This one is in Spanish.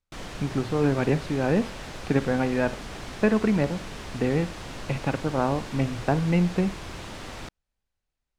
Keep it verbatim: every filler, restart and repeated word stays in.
incluso de varias ciudades que te pueden ayudar. Pero primero debes estar preparado mentalmente